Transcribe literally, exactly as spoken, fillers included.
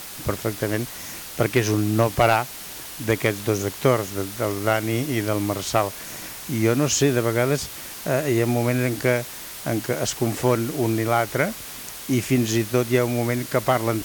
perfectament, perquè és un no parar d'aquests dos actors, del Dani i del Marçal. I jo no sé, de vegades hi ha moments en què es confon un i l'altre i fins i tot hi ha un moment que parlen